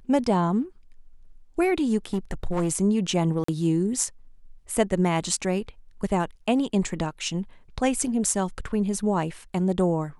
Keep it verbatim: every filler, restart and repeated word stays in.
"Madame, where do you keep the poison you generally use?" said the magistrate, without any introduction, placing himself between his wife and the door.